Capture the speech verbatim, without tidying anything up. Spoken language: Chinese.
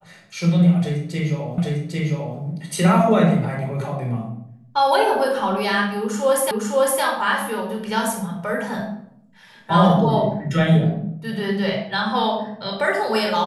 始祖鸟这这种这这种其他户外品牌你会考虑吗？啊，我也会考虑啊，比如说像比如说像滑雪，我就比较喜欢 Burton，然哦，对，后很专业。对对对，然后呃 Burton 我也老。